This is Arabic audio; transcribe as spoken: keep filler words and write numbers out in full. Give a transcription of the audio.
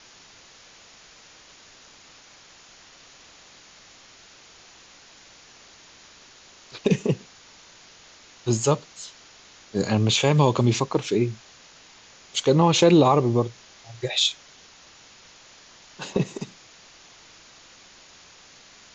بالظبط. انا مش فاهم هو كان بيفكر في ايه. مش كان هو شايل العربي برضه، ما نجحش.